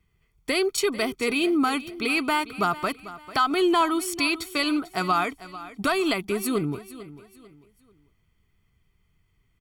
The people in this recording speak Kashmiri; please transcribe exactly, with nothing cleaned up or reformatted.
تٔمۍ چھِ بہترین مرد پلے بیک باپتھ Tamil Nadu state film award دۄیہِ لٹہِ زیوٗنمُت۔